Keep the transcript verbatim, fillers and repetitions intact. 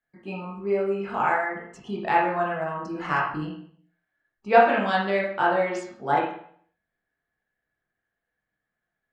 working really hard to keep everyone around you happy? Do you often wonder if others like